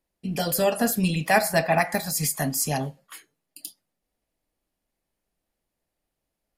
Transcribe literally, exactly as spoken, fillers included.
Dels ordes militars de caràcter assistencial.